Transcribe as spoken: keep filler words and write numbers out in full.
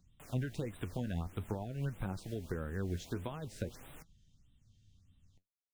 undertakes to point out the broad and impassable barrier which divides such